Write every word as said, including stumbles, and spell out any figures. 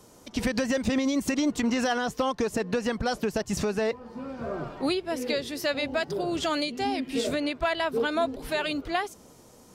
Qui fait deuxième féminine. Céline, tu me disais à l'instant que cette deuxième place te satisfaisait. Oui, parce que je savais pas trop où j'en étais et puis je venais pas là vraiment pour faire une place.